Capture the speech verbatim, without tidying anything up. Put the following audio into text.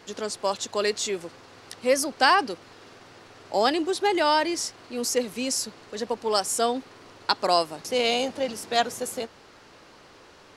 de transporte coletivo. Resultado? Ônibus melhores e um serviço cuja população aprova. Você entra, ele espera os sessenta